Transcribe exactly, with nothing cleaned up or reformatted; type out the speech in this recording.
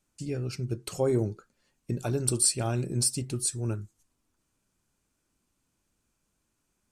erzieherischen Betreuung in allen sozialen Institutionen.